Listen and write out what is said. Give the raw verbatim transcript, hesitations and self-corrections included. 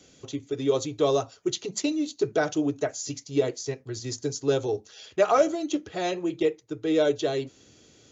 for the Aussie dollar, which continues to battle with that sixty-eight cent resistance level. Now, over in Japan, we get the B O J